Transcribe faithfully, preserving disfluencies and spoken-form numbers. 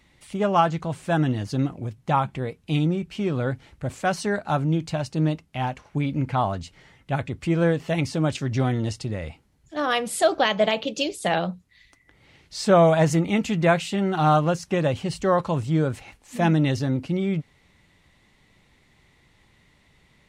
Theological Feminism with Doctor Amy Peeler, Professor of New Testament at Wheaton College. Doctor Peeler, thanks so much for joining us today. Oh, I'm so glad that I could do so. So as an introduction, uh, let's get a historical view of feminism. Can you